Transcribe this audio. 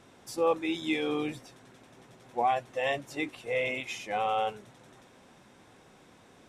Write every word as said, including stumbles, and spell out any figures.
It can also be used for authentication.